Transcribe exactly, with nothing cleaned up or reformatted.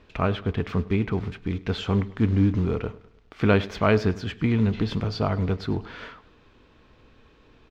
Streichquartett von Beethoven spielt, das schon genügen würde. Vielleicht zwei Sätze spielen, ein bisschen was sagen dazu